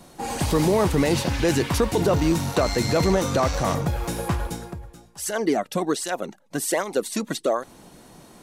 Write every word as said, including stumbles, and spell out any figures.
For more information, visit w w w dot the government dot com. Sunday, October seventh, the Sounds of Superstar.